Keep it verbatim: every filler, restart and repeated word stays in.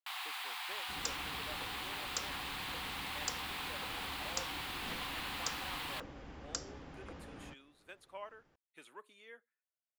is for Vince to figure out the in and out. And we have all and find out that old goody two-shoes, Vince Carter, his rookie year,